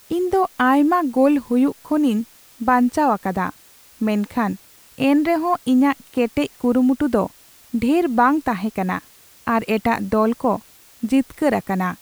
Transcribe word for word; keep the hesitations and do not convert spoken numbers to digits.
ᱤᱧ ᱫᱚ ᱟᱭᱢᱟ ᱜᱳᱞ ᱦᱩᱭᱩᱜ ᱠᱷᱚᱱᱤᱧ ᱵᱟᱧᱪᱟᱣ ᱟᱠᱟᱫᱟ, ᱢᱮᱱᱠᱷᱟᱱ ᱮᱱᱨᱮᱦᱚᱸ ᱤᱧᱟᱹᱜ ᱠᱮᱴᱮᱡ ᱠᱩᱨᱩᱢᱩᱴᱩ ᱫᱚ ᱰᱷᱮᱨ ᱵᱟᱝ ᱛᱟᱦᱮᱸ ᱠᱟᱱᱟ ᱟᱨ ᱮᱴᱟᱜ ᱫᱚᱞ ᱠᱚ ᱡᱤᱛᱠᱟᱹᱨ ᱟᱠᱟᱱᱟ ᱾